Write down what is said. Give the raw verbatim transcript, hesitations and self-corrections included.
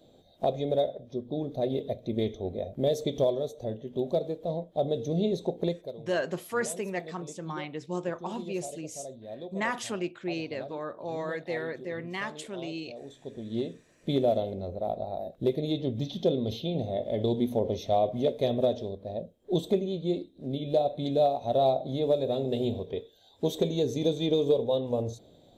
अब ये मेरा जो टूल था ये एक्टिवेट हो गया है। मैं इसकी टॉलरेंस बत्तीस कर देता हूं। अब मैं जो ही इसको क्लिक करूं, the the first thing that comes to mind is, well, they're obviously naturally creative or or they're they're naturally, उसको तो ये पीला रंग नजर आ रहा है। लेकिन ये जो डिजिटल मशीन है एडोबी फोटोशॉप या कैमरा जो होता है, उसके लिए ये नीला, पीला, हरा ये वाले रंग नहीं होते। उसके लिए जीरो जीरोज और वन वंस